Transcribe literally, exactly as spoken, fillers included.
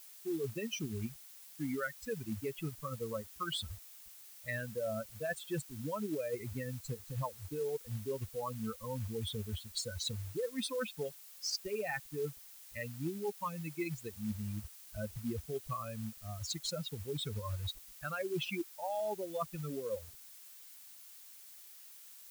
will eventually, through your activity, get you in front of the right person. And uh, that's just one way, again, to, to help build and build upon your own voiceover success. So get resourceful, stay active, and you will find the gigs that you need uh, to be a full-time, uh, successful voiceover artist. And I wish you all the luck in the world.